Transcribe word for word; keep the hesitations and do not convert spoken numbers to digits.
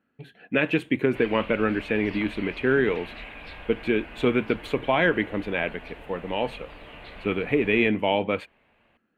not just because they want better understanding of the use of materials, but to, so that the supplier becomes an advocate for them also. So that, hey, they involve us